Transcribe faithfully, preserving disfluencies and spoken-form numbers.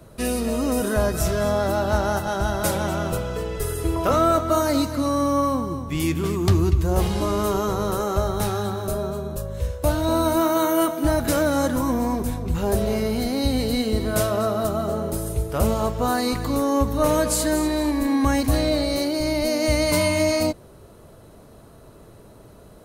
राजा तपाईको विरुद्धमा पाप नगरौँ भनेर तपाईको वचन मैले